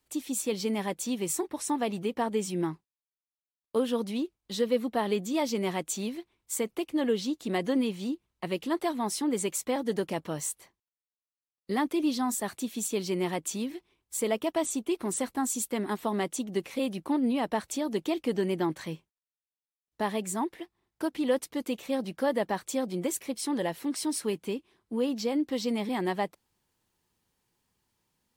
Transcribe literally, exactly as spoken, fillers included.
artificielle générative est cent pour cent validée par des humains. Aujourd'hui, je vais vous parler d'I A générative, cette technologie qui m'a donné vie, avec l'intervention des experts de DokaPost. L'intelligence artificielle générative, c'est la capacité qu'ont certains systèmes informatiques de créer du contenu à partir de quelques données d'entrée. Par exemple, Copilot peut écrire du code à partir d'une description de la fonction souhaitée, ou Agent peut générer un avatar